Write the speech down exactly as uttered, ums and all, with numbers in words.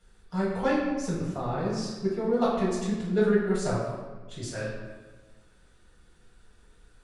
"I quite sympathise with your reluctance to deliver it yourself," she said.